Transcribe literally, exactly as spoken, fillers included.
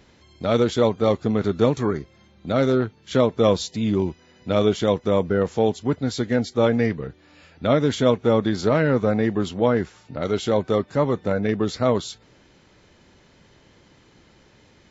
Neither shalt thou commit adultery, neither shalt thou steal, neither shalt thou bear false witness against thy neighbor, neither shalt thou desire thy neighbor's wife, neither shalt thou covet thy neighbor's house.